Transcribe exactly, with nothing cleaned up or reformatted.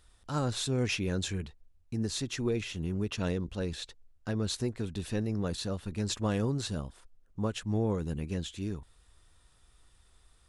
"Ah, sir," she answered, "in the situation in which I am placed, I must think of defending myself against my own self, much more than against you."